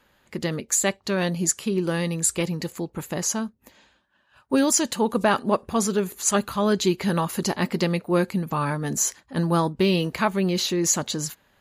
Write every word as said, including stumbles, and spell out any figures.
academic sector and his key learnings getting to full professor. We also talk about what positive psychology can offer to academic work environments and well-being, covering issues such as